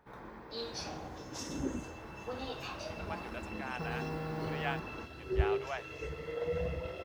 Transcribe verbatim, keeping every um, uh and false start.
วันหยุดราชการนะหรือยังหยุดยาวด้วย